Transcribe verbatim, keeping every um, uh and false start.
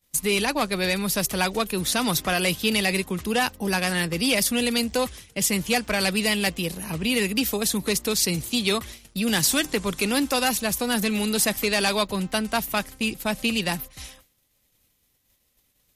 Desde el agua que bebemos hasta el agua que usamos para la higiene, la agricultura o la ganadería. Es un elemento esencial para la vida en la tierra. Abrir el grifo es un gesto sencillo y una suerte, porque no en todas las zonas del mundo se accede al agua con tanta facilidad.